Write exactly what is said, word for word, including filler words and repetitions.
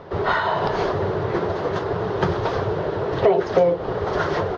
Thanks, babe.